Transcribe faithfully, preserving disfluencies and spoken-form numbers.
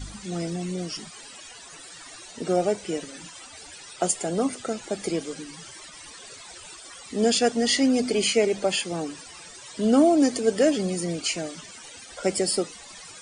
моему мужу. Глава первая. Остановка по требованию. Наши отношения трещали по швам, но он этого даже не замечал, хотя,